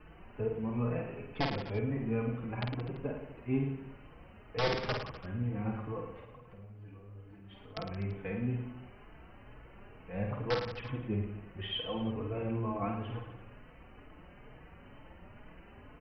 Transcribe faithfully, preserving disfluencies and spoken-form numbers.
ثالث مرة كده فاهمني، اللي هي ممكن لحد ما تبدأ ايه ايه تفكر فاهمني، يعني هتاخد وقت تفكر انزل ولا منزلش طب اعمل ايه فاهمني، يعني هتاخد وقت تشوف الدنيا، مش اول ما تقول لها يلا عايز اشوف